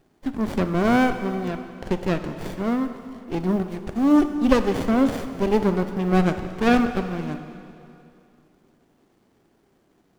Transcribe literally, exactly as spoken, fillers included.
tout consciemment, on y a prêté attention, et donc du coup, il a des chances d'aller dans notre mémoire à court terme et moyen.